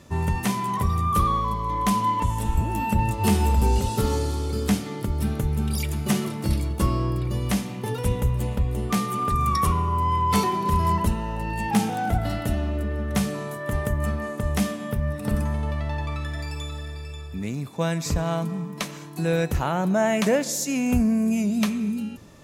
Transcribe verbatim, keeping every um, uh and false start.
你换上了他买的新衣。